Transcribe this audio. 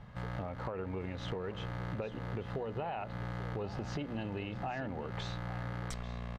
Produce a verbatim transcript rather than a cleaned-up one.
uh, Carter Moving and Storage, but before that was the Seton and Lee Iron Works.